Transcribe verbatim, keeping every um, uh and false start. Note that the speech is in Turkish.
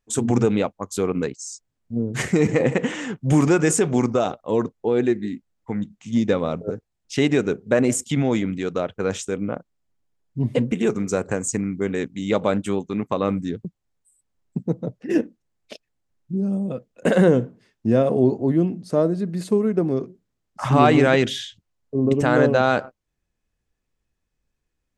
Yoksa burada mı yapmak zorundayız? Hı. Burada dese burada. Or öyle bir komikliği de vardı. Şey diyordu, ben Eskimo'yum diyordu arkadaşlarına. Hep biliyordum zaten senin böyle bir yabancı olduğunu falan diyor. Ya ya o oyun sadece bir soruyla mı Hayır sınırlı? hayır. Bir Sorularım tane daha var. daha